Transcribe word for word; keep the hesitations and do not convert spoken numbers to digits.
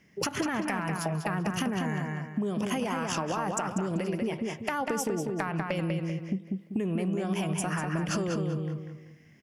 พัฒนาการของการพัฒนาเมืองพัทยาค่ะว่าจากเมืองเล็กๆเนี่ยก้าวไปสู่การเป็นหนึ่งในเมืองแห่งสถานบันเทิง